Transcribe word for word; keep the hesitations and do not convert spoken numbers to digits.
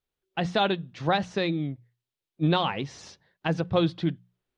I started dressing nice as opposed to